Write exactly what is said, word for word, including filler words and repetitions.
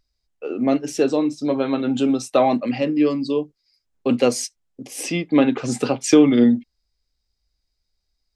man ist ja sonst immer, wenn man im Gym ist, dauernd am Handy und so. Und das zieht meine Konzentration irgendwie.